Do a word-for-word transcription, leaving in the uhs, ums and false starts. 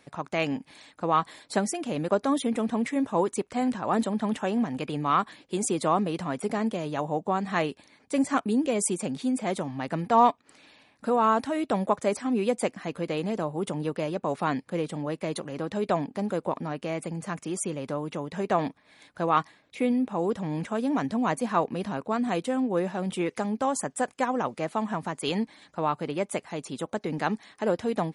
確定。佢話上星期美國當選總統川普接聽台灣總統蔡英文嘅電話，顯示咗美台之間嘅友好關係。政策面嘅事情牽扯仲唔係咁多。佢話推動國際參與一直係佢哋呢度好重要嘅一部分，佢哋仲會繼續嚟到推動，根據國內嘅政策指示嚟到做推動。佢話川普同蔡英文通話之後，美台關係將會向住更多實質交流嘅方向發展。佢話佢哋一直係持續不斷咁喺度推動